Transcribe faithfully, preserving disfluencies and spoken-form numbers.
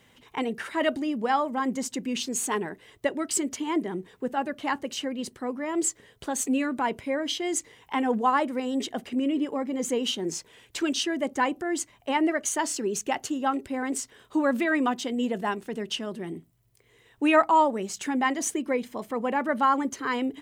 an incredibly well-run distribution center that works in tandem with other Catholic Charities programs, plus nearby parishes and a wide range of community organizations to ensure that diapers and their accessories get to young parents who are very much in need of them for their children. We are always tremendously grateful for whatever volunteer